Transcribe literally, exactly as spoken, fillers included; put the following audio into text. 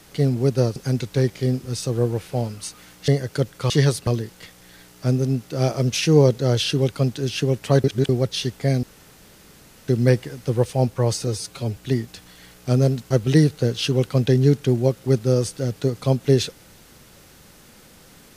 with us, undertaking uh, several reforms. She, a good she has colleague, and then uh, I'm sure uh, she will she will try to do what she can to make the reform process complete. And then I believe that she will continue to work with us uh, to accomplish